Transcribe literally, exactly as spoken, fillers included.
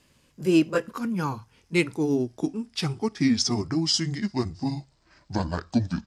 Vì bận con nhỏ nên cô cũng chẳng có thì giờ đâu suy nghĩ vẩn vơ, và lại công việc